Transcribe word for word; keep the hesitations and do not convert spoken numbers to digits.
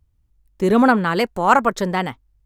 திருமணம்னாலே பாரபட்சம் தானே.